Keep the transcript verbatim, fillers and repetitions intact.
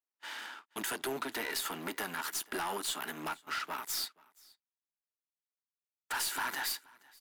und verdunkelte es von Mitternachtsblau zu einem matten Schwarz. Was war das?